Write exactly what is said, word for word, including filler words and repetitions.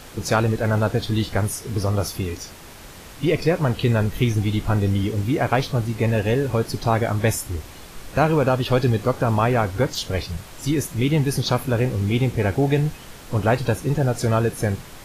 soziale Miteinander natürlich ganz besonders fehlt. Wie erklärt man Kindern Krisen wie die Pandemie und wie erreicht man sie generell heutzutage am besten? Darüber darf ich heute mit Doktor Maja Götz sprechen. Sie ist Medienwissenschaftlerin und Medienpädagogin und leitet das internationale Zentrum